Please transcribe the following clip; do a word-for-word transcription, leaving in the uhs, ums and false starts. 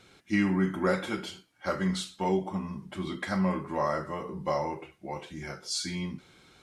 He regretted having spoken to the camel driver about what he had seen.